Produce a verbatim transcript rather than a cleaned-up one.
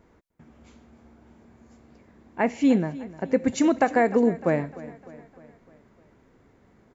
афина а ты почему такая глупая